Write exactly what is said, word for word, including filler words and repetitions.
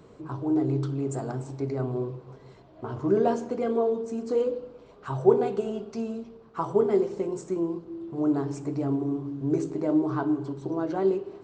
ha hona letho le etsahalang stadiumong. Marulelo a stadium a utsitswe, ha hona gate, ha hona le fencing mona stadiumong, mme stadium ha motsotsong wa jwale